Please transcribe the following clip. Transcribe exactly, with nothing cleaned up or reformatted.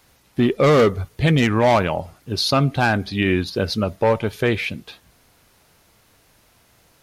The herb pennyroyal is sometimes used as an abortifacient.